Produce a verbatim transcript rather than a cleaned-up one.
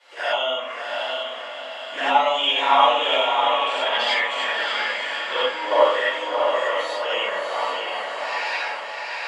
Um, not only how to